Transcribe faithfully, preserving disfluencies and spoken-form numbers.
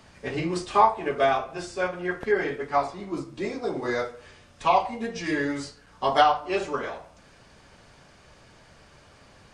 And he was talking about this seven-year period because he was dealing with talking to Jews about Israel.